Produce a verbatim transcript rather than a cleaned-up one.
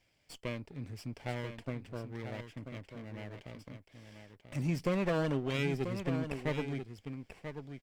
spent in his entire twenty twelve re-election campaign on advertising. And he's done it all in a way that has been incredibly, that has been incredibly